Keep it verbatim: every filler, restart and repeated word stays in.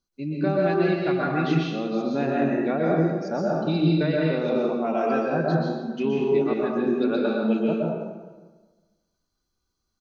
इनका मैंने एक कहानी सु- सुना है इनका किस्सा कि इनका एक अ, महाराजा था जो जो यहाँ पे रूल कर रहा था मुगल का।